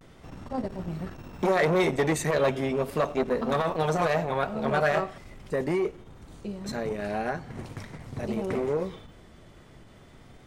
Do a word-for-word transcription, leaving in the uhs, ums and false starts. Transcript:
Kok ada kamera? Iya, ini jadi saya lagi nge-vlog gitu. Nggak oh. nggak masalah ya, nggak oh, nggak marah ya. Jadi iya. saya tadi iya. itu